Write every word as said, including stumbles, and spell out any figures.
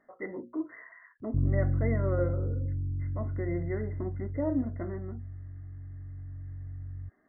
sortait beaucoup. Donc, mais après, euh, je pense que les vieux, ils sont plus calmes quand même.